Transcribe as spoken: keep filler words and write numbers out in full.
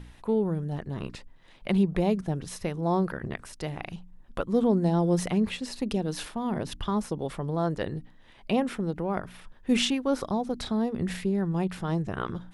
schoolroom that night, and he begged them to stay longer next day. But little Nell was anxious to get as far as possible from London, and from the dwarf, who she was all the time in fear might find them.